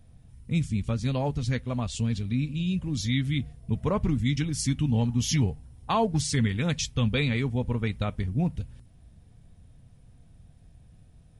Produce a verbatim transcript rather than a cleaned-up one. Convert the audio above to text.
Enfim, fazendo altas reclamações ali e, inclusive, no próprio vídeo ele cita o nome do senhor. Algo semelhante também, aí eu vou aproveitar a pergunta,